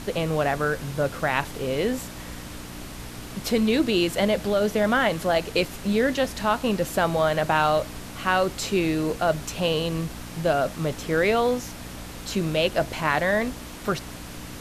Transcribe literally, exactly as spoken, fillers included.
in whatever the craft is to newbies, and it blows their minds. Like, if you're just talking to someone about how to obtain the materials to make a pattern for